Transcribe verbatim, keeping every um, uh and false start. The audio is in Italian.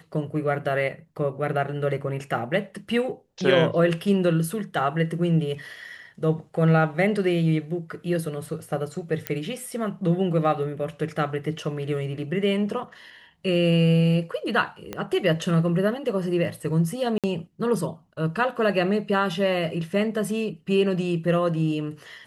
con cui guardare, co- guardandole con il tablet, più Sì, io ho il Kindle sul tablet, quindi dop- con l'avvento degli ebook io sono su- stata super felicissima, dovunque vado mi porto il tablet e ho milioni di libri dentro. E quindi dai, a te piacciono completamente cose diverse, consigliami, non lo so, eh, calcola che a me piace il fantasy pieno di, però di